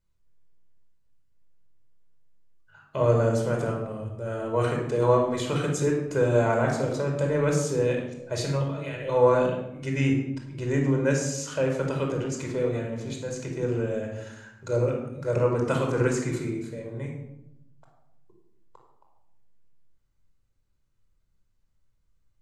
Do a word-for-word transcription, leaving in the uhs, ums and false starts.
اه لا سمعت عنه، ده واخد، هو مش واخد صيت آه، على عكس الأقسام التانية، بس آه، عشان هو يعني هو جديد جديد، والناس خايفة تاخد الريسك فيه أوي، يعني مفيش ناس كتير آه، جر... جربت تاخد الريسك فيه، فاهمني؟